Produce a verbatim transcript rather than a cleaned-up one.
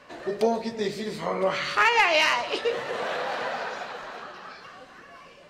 O povo que tem filho fala, ai, ai, ai.